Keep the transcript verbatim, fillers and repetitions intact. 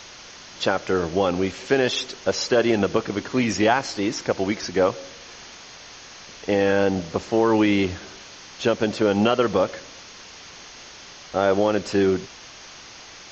chapter one. We finished a study in the book of Ecclesiastes a couple weeks ago. And before we jump into another book, I wanted to